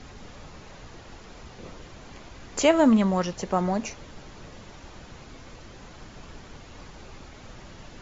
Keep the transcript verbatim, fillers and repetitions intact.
Чем вы мне можете помочь?